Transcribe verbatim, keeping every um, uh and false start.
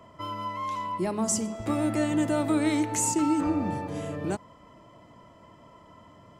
ja ma siit põgeneda võiksin.